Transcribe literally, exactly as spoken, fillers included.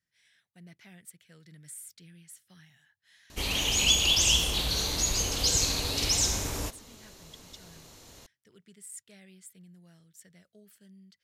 when their parents are killed in a mysterious fire. Something happened to a child that would be the scariest thing in the world, so they're orphaned